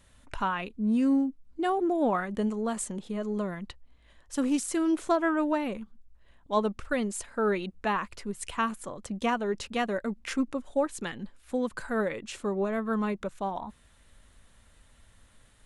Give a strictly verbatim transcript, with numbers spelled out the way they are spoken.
Pai knew no more than the lesson he had learned, so he soon fluttered away, while the prince hurried back to his castle to gather together a troop of horsemen full of courage for whatever might befall.